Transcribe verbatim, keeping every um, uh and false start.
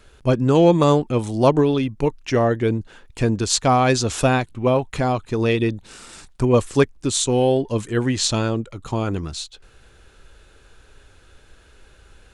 But no amount of lubberly book jargon can disguise a fact well calculated to afflict the soul of every sound economist.